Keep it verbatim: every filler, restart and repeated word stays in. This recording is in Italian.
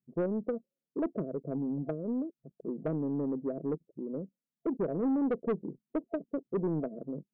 gente le caricano in van, a cui danno il nome di arlettine, e girano il mondo così, estate ed inverno,